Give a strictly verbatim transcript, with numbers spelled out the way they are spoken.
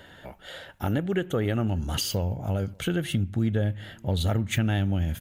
A nebude to jenom maso, ale především půjde o zaručené moje